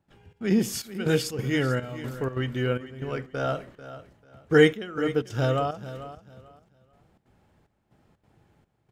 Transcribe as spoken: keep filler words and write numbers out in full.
Please finish the hero before we do anything like that. Break it, rip its head off.